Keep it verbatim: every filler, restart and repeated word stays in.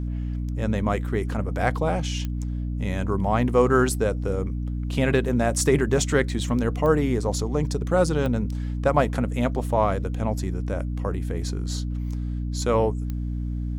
and they might create kind of a backlash and remind voters that the candidate in that state or district who's from their party is also linked to the president, and that might kind of amplify the penalty that that party faces. So